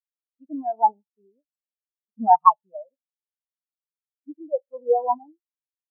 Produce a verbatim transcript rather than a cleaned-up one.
You can wear running shoes. You can wear high heels. You can be a career woman.